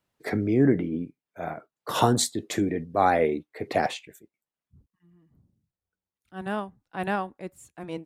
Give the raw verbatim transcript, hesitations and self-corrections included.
community uh, constituted by catastrophe. I know, I know. It's, I mean,